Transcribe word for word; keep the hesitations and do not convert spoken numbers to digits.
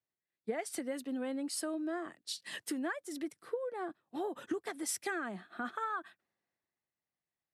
Yesterday has been raining so much. Tonight is a bit cooler. Oh, look at the sky. Ha ha.